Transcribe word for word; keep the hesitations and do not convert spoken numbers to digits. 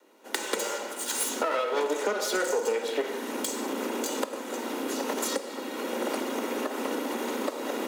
Alright, well, we cut a circle, Dexter.